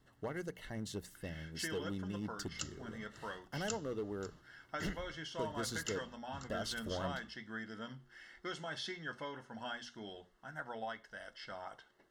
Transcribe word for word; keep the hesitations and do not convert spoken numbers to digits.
What are the kinds of things that we need to do? When he approached. And I don't know that we're... I suppose you saw like my picture on the monitors inside. Form. She greeted him. It was my senior photo from high school. I never liked that shot.